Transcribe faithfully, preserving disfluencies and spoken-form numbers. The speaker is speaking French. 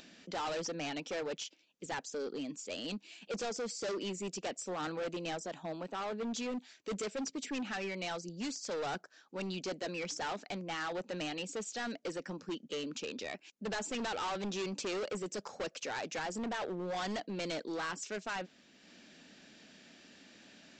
dollars a manicure, which is absolutely insane. It's also so easy to get salon-worthy nails at home with Olive and June. The difference between how your nails used to look when you did them yourself and now with the Mani system is a complete game changer. The best thing about Olive and June, too, is it's a quick dry. It dries in about one minute, lasts for five